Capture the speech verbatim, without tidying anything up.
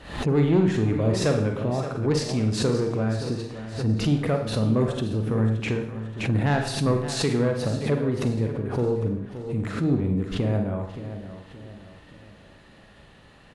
There were usually, by seven o'clock, whiskey and soda glasses and teacups on most of the furniture, and half-smoked cigarettes on everything that would hold them, including the piano.